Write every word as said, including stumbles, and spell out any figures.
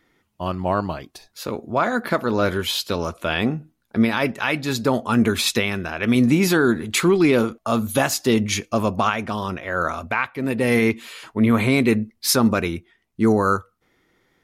on Marmite. So why are cover letters still a thing? I mean, I I just don't understand that. I mean, these are truly a, a vestige of a bygone era. Back in the day when you handed somebody your